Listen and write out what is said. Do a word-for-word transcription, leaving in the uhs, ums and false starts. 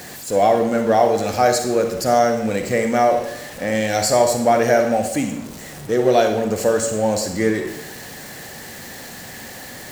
So I remember I was in high school at the time when it came out, and I saw somebody had them on feet. They were like one of the first ones to get it.